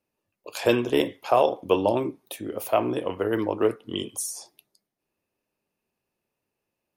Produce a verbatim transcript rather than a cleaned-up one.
Henry Pal belonged to a family of very moderate means.